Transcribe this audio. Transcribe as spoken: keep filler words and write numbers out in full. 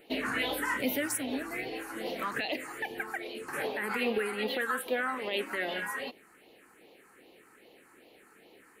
Is there someone there? Okay. I've been waiting for this girl right there.